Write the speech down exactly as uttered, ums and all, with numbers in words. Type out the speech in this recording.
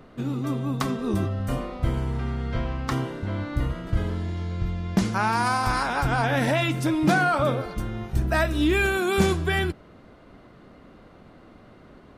I hate to know that you've been